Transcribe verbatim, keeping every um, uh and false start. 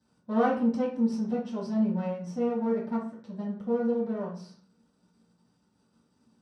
Well, I can take them some victuals anyway, and say a word of comfort to them poor little girls.